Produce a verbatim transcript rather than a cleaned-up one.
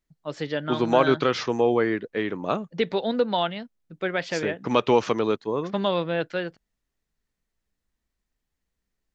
Ou seja, não... O demónio uh... transformou a, ir, a irmã? Tipo, um demónio, depois vais saber. Sim, que matou a família toda. Que matou a família toda.